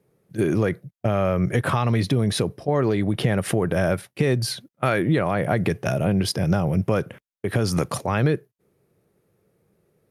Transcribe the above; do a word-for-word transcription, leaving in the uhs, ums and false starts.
like um, economy is doing so poorly, we can't afford to have kids. Uh, you know, I, I get that. I understand that one. But because of the climate,